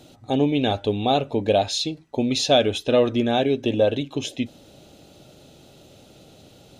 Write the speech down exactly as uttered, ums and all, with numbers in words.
Ha nominato Marco Grassi commissario straordinario della ricostituzione.